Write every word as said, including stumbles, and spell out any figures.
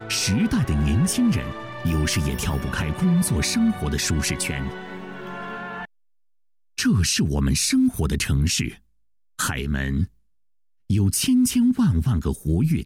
时代的年轻人有时也跳不开工作生活的舒适圈。这是我们生活的城市，海门有千千万万个活跃